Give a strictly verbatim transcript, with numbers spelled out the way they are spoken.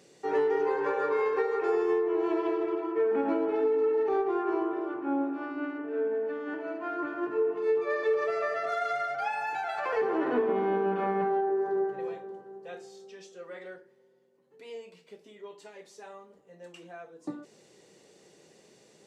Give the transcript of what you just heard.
A regular big cathedral type sound, and then we have, let's see.